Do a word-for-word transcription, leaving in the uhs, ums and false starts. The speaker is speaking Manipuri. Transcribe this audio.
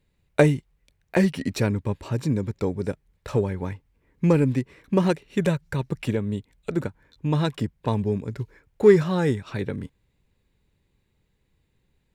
ꯑꯩ ꯑꯩꯒꯤ ꯏꯆꯥꯅꯨꯄꯥ ꯐꯥꯖꯤꯟꯅꯕ ꯇꯧꯕꯗ ꯊꯋꯥꯏ ꯋꯥꯏ ꯃꯔꯝꯗꯤ ꯃꯍꯥꯛ ꯍꯤꯗꯥꯛ ꯀꯥꯞꯄ ꯀꯤꯔꯝꯃꯤ ꯑꯗꯨꯒ ꯃꯍꯥꯛꯀꯤ ꯄꯥꯝꯕꯣꯝ ꯑꯗꯨ ꯀꯣꯏꯍꯥꯏ-ꯍꯥꯏꯔꯝꯃꯤ꯫